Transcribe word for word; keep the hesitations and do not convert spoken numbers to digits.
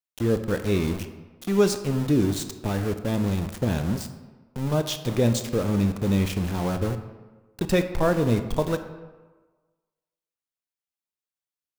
year of her age, she was induced by her family and friends, much against her own inclination, however, to take part in a public